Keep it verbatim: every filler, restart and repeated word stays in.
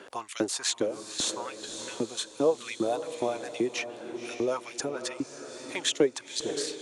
Don Francisco, a slight, nervous, elderly man of high lineage and low vitality, came straight to business.